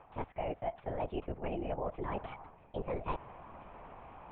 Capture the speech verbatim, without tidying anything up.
Yes guys, that's the legend of winning the award tonight. Internet.